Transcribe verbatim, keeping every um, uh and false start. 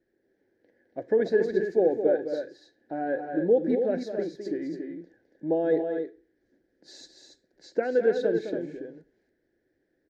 I've probably said this before, but uh, the more people I speak to, my s- standard assumption